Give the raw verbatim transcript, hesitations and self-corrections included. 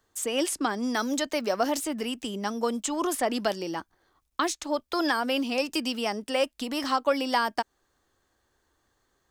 Salesman ನಮ್ ಜೊತೆ ವ್ಯವಹರ್ಸಿದ್ ರೀತಿ ನಂಗೊಂಚೂರೂ ಸರಿ ಬರ್ಲಿಲ್ಲ. ಅಷ್ಟ್ ಹೊತ್ತು ನಾವೇನ್ ಹೇಳ್ತಿದೀವಿ ಅಂತ್ಲೇ ಕಿವಿಗ್ ಹಾಕೊಳ್ಲಿಲ್ಲ ಆತ.